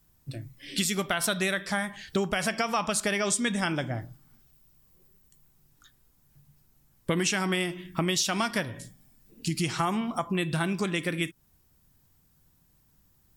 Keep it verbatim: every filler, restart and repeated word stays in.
किसी को पैसा दे रखा है तो वो पैसा कब वापस करेगा उसमें ध्यान लगाए। परमेश्वर हमें हमें क्षमा करे क्योंकि हम अपने धन को लेकर के